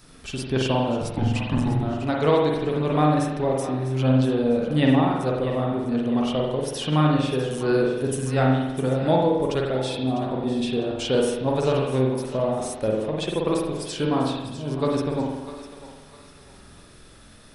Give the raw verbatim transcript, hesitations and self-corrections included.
przyspieszone z tym nagrody, które w normalnej sytuacji w urzędzie nie ma. Zapewniam również do marszałka o wstrzymanie się z decyzjami, które mogą poczekać na objęcie przez nowy zarząd województwa sterów, aby się po prostu wstrzymać zgodnie z pewną